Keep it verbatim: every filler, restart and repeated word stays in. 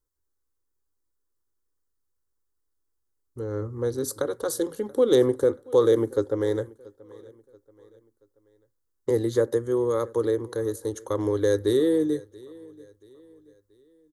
É, mas esse cara tá sempre em polêmica, polêmica também, né? Ele já teve o- a polêmica recente com a mulher dele.